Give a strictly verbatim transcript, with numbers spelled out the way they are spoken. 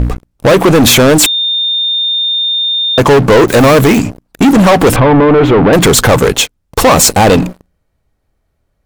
like with insurance, boat, and R V. Even help with homeowners or renters coverage. Plus, add an